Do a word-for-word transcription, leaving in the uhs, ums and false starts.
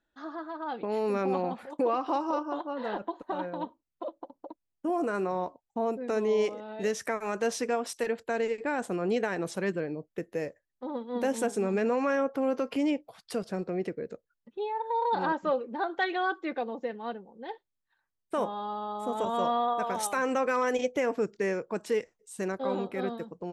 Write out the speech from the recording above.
ははははみたそういな。なの。わははははだったよ。そうなの。本す当に。で、ごい。しかも私が推してる二人が、そのにだいのそれぞれ乗ってて、うんうん私たちの目うんうん。の前を通るときに、こっちをちゃんと見てくれた。いやー、あ、もう、そう、反対側っていう可能性もあるもんね。そう。そうそうそう。だから、スタあンド側に手を振って、こっち、背あ、う中を向けるってんうん。ことも